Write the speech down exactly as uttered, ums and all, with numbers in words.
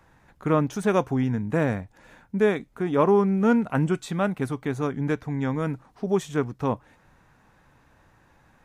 그런 추세가 보이는데, 근데 그 여론은 안 좋지만 계속해서 윤 대통령은 후보 시절부터